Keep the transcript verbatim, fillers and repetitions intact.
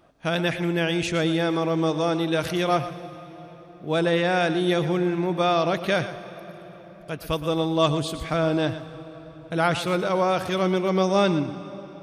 ها نحن نعيش أيام رمضان الأخيرة ولياليه المباركة. قد فضل الله سبحانه العشر الأواخر من رمضان